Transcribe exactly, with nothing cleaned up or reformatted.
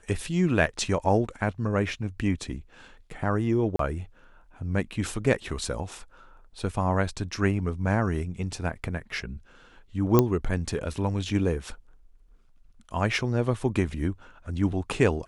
If you let your old admiration of beauty carry you away and make you forget yourself, so far as to dream of marrying into that connection, you will repent it as long as you live. I shall never forgive you, and you will kill